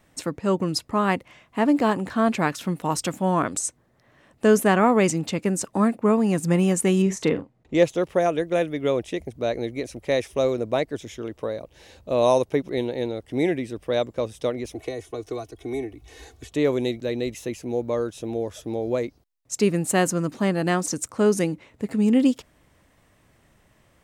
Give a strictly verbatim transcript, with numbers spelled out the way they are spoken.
for Pilgrim's Pride haven't gotten contracts from foster farms. Those that are raising chickens aren't growing as many as they used to. Yes, they're proud. They're glad to be growing chickens back, and they're getting some cash flow, and the bankers are surely proud. Uh, all the people in, in the communities are proud because they're starting to get some cash flow throughout the community. But still, we need they need to see some more birds, some more, some more weight. Stevens says when the plant announced its closing, the community